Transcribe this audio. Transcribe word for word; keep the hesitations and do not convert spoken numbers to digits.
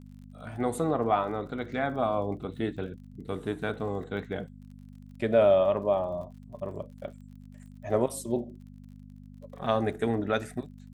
احنا وصلنا أربعة، أنا قلت لك لعبة وأنت قلت لي تلاتة، أنت قلت لي تلاتة وأنا قلت لك لعبة. كده أربع أربع بتاع. احنا بص ممكن اه نكتبهم دلوقتي في نوت.